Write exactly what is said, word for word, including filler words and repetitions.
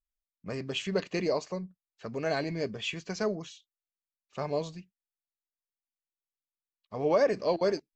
ما يبقاش فيه بكتيريا اصلا، فبناء عليه ما يبقاش فيه تسوس. فاهم قصدي؟ هو وارد، اه وارد.